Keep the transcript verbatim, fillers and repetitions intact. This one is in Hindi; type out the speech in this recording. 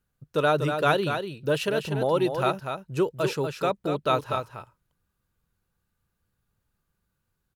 उत्तराधिकारी दशरथ मौर्य था, जो अशोक का पोता था।